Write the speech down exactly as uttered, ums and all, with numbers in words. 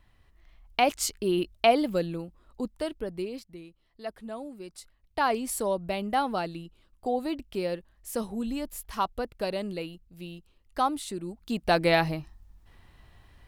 H A L ਵੱਲੋਂ ਉੱਤਰ ਪ੍ਰਦੇਸ਼ ਦੇ ਲਖਨਊ ਵਿੱਚ ਢਾਈ ਸੌ ਬੈੱਡਾਂ ਵਾਲੀ ਕੋਵਿਡ ਕੇਅਰ ਸਹੂਲਤ ਸਥਾਪਤ ਕਰਨ ਲਈ ਵੀ ਕੰਮ ਸ਼ੁਰੂ ਕੀਤਾ ਗਿਆ ਹੈ।